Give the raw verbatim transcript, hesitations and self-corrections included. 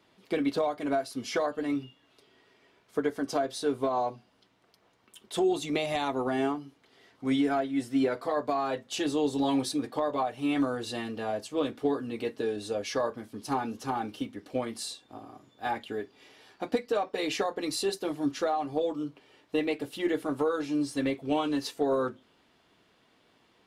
going to be talking about some sharpening for different types of uh, tools you may have around. We uh, use the uh, carbide chisels along with some of the carbide hammers, and uh, it's really important to get those uh, sharpened from time to time, keep your points uh, accurate. I picked up a sharpening system from Trowel and Holden. They make a few different versions. They make one that's for